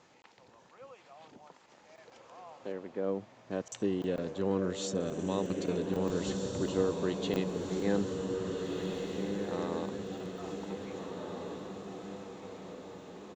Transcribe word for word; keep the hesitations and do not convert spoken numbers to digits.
There we go. That's the uh, joiners, uh, the mama to the joiners reserve breed champion. Uh,